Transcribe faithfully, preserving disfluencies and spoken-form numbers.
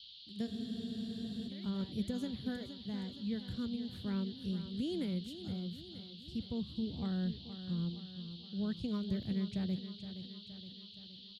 the um, it doesn't hurt that you're coming from a lineage of people who are um, working on their energetic